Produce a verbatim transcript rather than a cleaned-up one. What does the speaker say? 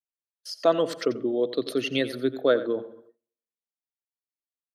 "Stanowczo było to coś niezwykłego."